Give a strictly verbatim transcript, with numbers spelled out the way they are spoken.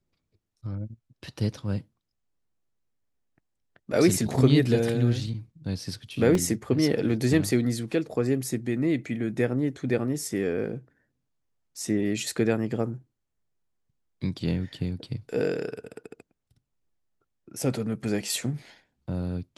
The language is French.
Ouais. Peut-être, ouais. Bah oui, C'est le c'est le premier premier de de la la... trilogie. Ouais, c'est ce que Bah oui, c'est tu... le ouais, c'est premier. Le correct. deuxième, Ouais. c'est Onizuka, le troisième, c'est Bene, et puis le dernier, tout dernier, c'est euh, c'est jusqu'au dernier grade. Ok, ok, ok. Euh, Ça, à toi de me poser la question. Euh,